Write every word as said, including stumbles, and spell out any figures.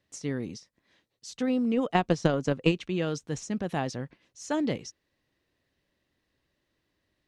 series. Stream new episodes of H B O's The Sympathizer Sundays